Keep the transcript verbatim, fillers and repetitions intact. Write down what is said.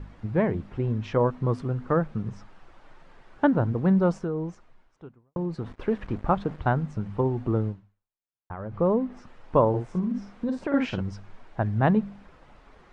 very clean short muslin curtains. And on the windowsills stood rows of thrifty potted plants in full bloom, marigolds, balsams, nasturtiums, and many